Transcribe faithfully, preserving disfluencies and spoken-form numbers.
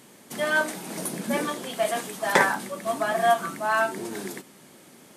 Saya masih kadang bisa foto bareng apa.